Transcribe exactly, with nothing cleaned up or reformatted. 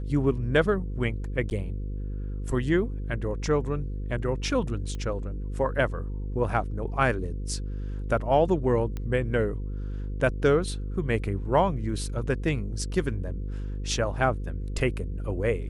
you will never wink again. For you and your children and your children's children forever will have no eyelids, that all the world may know that those who make a wrong use of the things given them shall have them taken away.